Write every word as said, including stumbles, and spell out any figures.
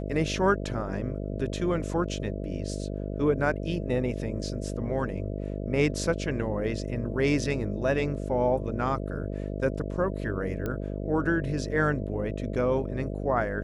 In a short time, the two unfortunate beasts, who had not eaten anything since the morning, made such a noise in raising and letting fall the knocker that the procurator ordered his errand boy to go and inquire